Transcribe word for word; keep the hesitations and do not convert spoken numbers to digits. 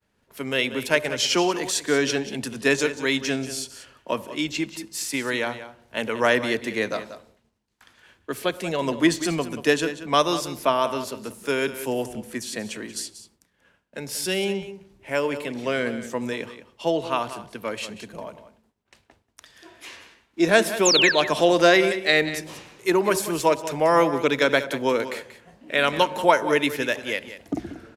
For me, we've taken a short excursion into the desert regions of Egypt, Syria, and Arabia together, reflecting on the wisdom of the desert mothers and fathers of the third, fourth, and fifth centuries, and seeing how we can learn from their wholehearted devotion to God. It has felt a bit like a holiday, and it almost feels like tomorrow we've got to go back to work, and I'm not quite ready for that yet.